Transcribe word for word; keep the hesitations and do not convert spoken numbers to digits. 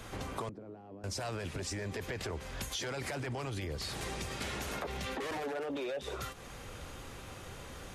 contra la avanzada del presidente Petro. Señor alcalde, buenos días. Muy buenos días.